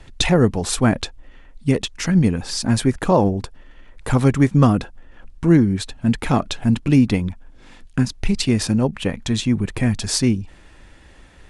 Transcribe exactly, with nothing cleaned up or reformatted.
terrible sweat, yet tremulous as with cold, covered with mud, bruised and cut and bleeding, as piteous an object as you would care to see.